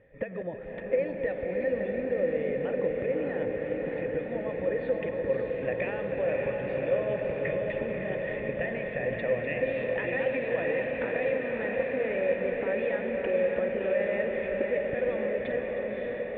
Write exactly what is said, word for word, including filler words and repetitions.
Está como, él te apuñala un libro de Marcos Peña, pero ¿cómo va por eso? Que por la cámpora, por Kicillof, por Cauchuna, está en esa el chabón, ¿eh? Acá hay, igual, ¿eh? Acá hay un mensaje de, de Fabián, que por eso lo voy a leer, dice, perdón muchachos.